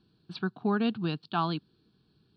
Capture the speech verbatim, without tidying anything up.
is recorded with Dolly